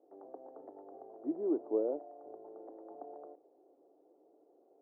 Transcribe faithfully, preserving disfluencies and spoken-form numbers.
Did you request?